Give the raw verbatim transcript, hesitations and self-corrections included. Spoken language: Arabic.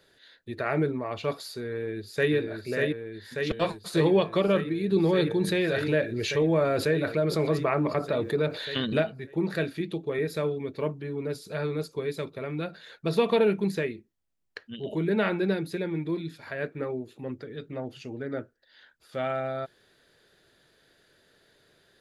يتعامل مع شخص سيء الاخلاق، شخص هو قرر بايده ان هو يكون سيء الاخلاق، مش هو سيء الاخلاق مثلا غصب عنه حتى او كده، لا بيكون خلفيته كويسه ومتربي وناس اهله ناس كويسه والكلام ده، بس هو قرر يكون سيء. وكلنا عندنا امثله من دول في حياتنا وفي منطقتنا وفي شغلنا. ف